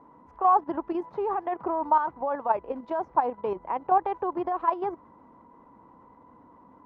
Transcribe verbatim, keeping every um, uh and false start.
crossed the rupees three hundred crore mark worldwide in just five days and touted to be the highest